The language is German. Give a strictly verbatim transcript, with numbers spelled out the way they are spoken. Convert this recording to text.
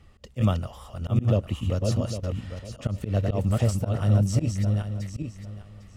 Immer noch und unglaublich überzeugt. Trump-Wähler glauben fest an einen Sieg.